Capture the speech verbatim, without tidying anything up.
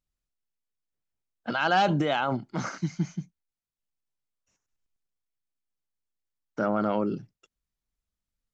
انا على قد يا عم. طب انا اقول لك.